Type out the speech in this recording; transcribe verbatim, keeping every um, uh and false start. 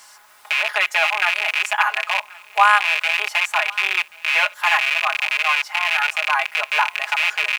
ผมไม่เคยเจอห้องน้ำที่ไหนที่สะอาดแล้วก็กว้างมีพื้นที่ใช้สอยที่เยอะขนาดนี้มาก่อนผมนอนแช่น้ำสบายเกือบหลับเลยครับเมื่อคืน